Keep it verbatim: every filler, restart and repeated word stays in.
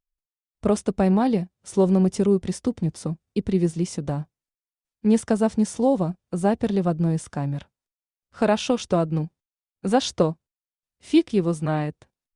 Просто поймали, словно матерую преступницу, и привезли сюда. Не сказав ни слова, заперли в одной из камер. Хорошо, что одну. За что? Фиг его знает.